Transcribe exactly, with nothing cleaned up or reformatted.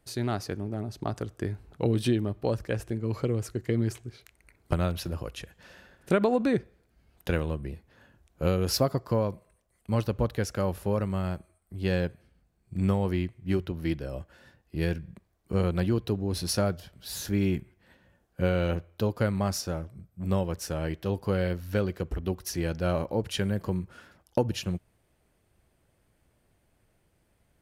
si nas jednog dana smatrati O G-ima podcastinga u Hrvatskoj, kaj misliš? Pa nadam se da hoće. Trebalo bi. Trebalo bi. E, svakako, možda podcast kao forma je novi YouTube video, jer e, na YouTubeu se sad svi, e, toliko je masa novaca i toliko je velika produkcija da opće nekom običnom